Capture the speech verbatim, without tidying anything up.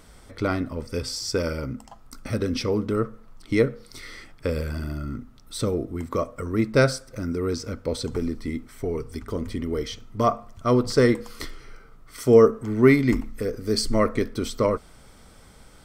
neckline of this um, head and shoulder here. Uh, so we've got a retest, and there is a possibility for the continuation. But I would say for really uh, this market to start